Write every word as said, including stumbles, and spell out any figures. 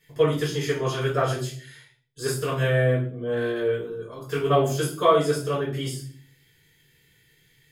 politycznie się może wydarzyć ze strony y, Trybunału wszystko i ze strony PiS